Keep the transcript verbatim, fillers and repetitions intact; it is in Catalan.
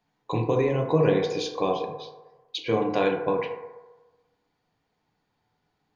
Com podien ocórrer aquestes coses? es preguntava el pobre.